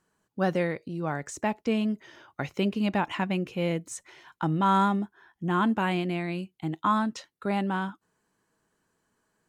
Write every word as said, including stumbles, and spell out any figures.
Whether you are expecting or thinking about having kids, a mom, non-binary, an aunt, grandma,